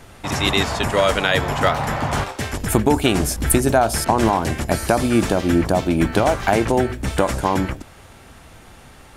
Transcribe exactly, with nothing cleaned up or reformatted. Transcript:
easy it is to drive an Able truck. For bookings, visit us online at w w w dot able dot com.